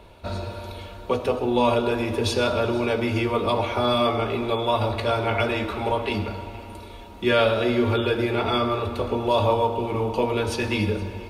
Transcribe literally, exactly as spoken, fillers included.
واتقوا الله الذي تساءلون به والأرحام إن الله كان عليكم رقيبا. يا أيها الذين آمنوا اتقوا الله وقولوا قولا سديدا